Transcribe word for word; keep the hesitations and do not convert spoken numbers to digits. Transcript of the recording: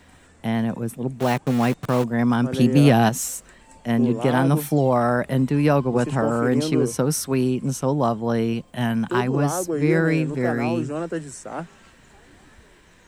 and it was a little black and white program on P B S. And you'd get on the floor and do yoga with her, and she was so sweet and so lovely. And I was very, very